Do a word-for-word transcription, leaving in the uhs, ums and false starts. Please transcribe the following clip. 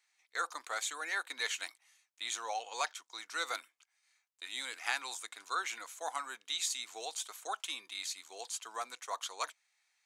air compressor, and air conditioning. These are all electrically driven. The unit handles the conversion of four hundred D C volts to fourteen D C volts to run the truck's electric.